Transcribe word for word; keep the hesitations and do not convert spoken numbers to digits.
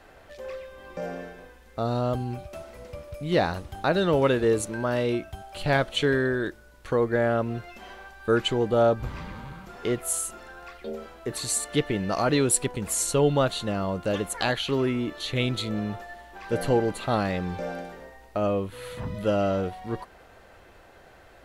Um, yeah, I don't know what it is. My capture program, Virtual Dub, it's it's just skipping. The audio is skipping so much now that it's actually changing the total time of the rec